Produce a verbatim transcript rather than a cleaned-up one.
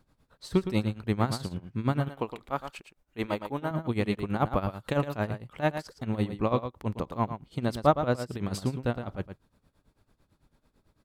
Sulting rimasum manankolkipakchu rimaykuna uyarikunapa kelkay clax n y blog punto com hinas papas rimasunta apach